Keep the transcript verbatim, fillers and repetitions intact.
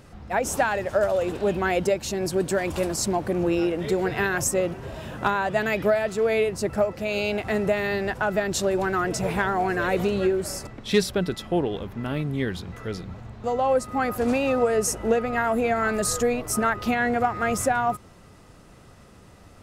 I started early with my addictions, with drinking and smoking weed and doing acid. Uh, then I graduated to cocaine and then eventually went on to heroin I V use. She has spent a total of nine years in prison. The lowest point for me was living out here on the streets, not caring about myself.